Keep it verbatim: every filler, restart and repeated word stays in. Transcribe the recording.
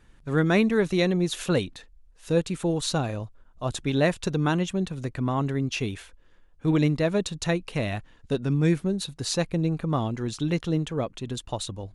The remainder of the enemy's fleet, thirty-four sail, are to be left to the management of the Commander-in-Chief, who will endeavour to take care that the movements of the second-in-command are as little interrupted as possible.